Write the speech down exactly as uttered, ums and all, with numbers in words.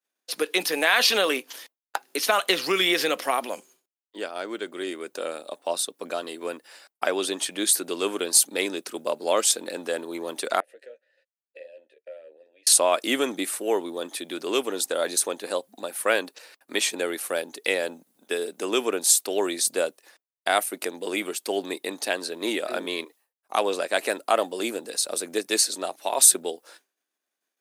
But internationally, it's not. It really isn't a problem. Yeah, I would agree with uh, Apostle Pagani. When I was introduced to deliverance mainly through Bob Larson, and then we went to Africa, and uh, when we saw, even before we went to do deliverance there, I just went to help my friend, missionary friend, and the deliverance stories that African believers told me in Tanzania. Mm-hmm. I mean, I was like, I can't, I don't believe in this. I was like, this, this is not possible.